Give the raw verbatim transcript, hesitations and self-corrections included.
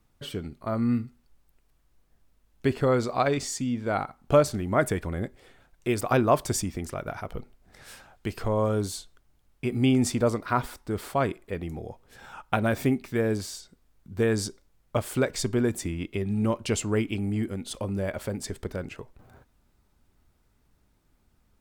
question. Um, because I see that, personally, my take on it is that I love to see things like that happen. Because it means he doesn't have to fight anymore. And I think there's there's a flexibility in not just rating mutants on their offensive potential.